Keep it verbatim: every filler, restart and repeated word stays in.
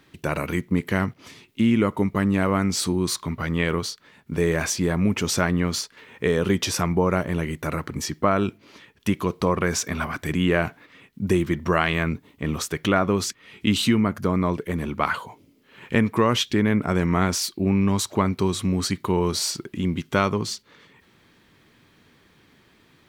guitarra rítmica y lo acompañaban sus compañeros de hacía muchos años, eh, Richie Sambora en la guitarra principal, Tico Torres en la batería, David Bryan en los teclados y Hugh McDonald en el bajo. En Crush tienen además unos cuantos músicos invitados.